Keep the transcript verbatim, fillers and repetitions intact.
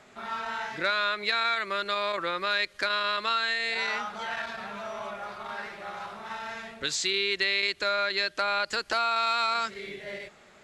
Gram Yarmano Ramai Kamai Prasideta Yata Tata